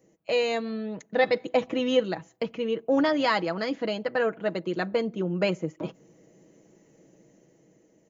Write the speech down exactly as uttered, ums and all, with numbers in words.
eh, repetir, escribirlas, escribir una diaria, una diferente, pero repetirlas veintiuna veces.